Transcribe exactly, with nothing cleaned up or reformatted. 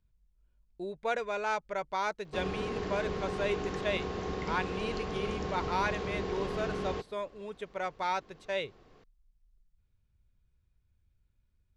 ऊपरवला प्रपात जमीन पर खसैत छै आ नीलगिरि पहाड़मे दोसर सबसँ ऊँच प्रपात छै।